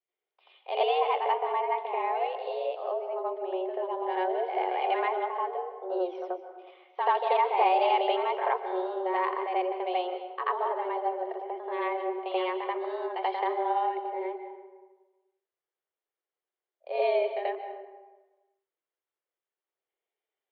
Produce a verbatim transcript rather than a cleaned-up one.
Ele retrata mais a Carrie e os desenvolvimentos amorosos dela. É mais voltado nisso. Só que a série é bem mais profunda. A série também aborda mais as outras personagens. Tem a Samantha, a Charlotte, né? Isso.